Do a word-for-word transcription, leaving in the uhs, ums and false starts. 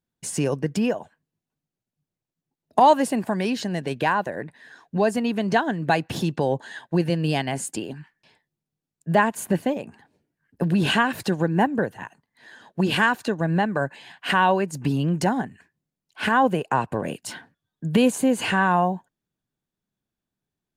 sealed the deal. All this information that they gathered wasn't even done by people within the N S D. That's the thing. We have to remember that. We have to remember how it's being done, how they operate. This is how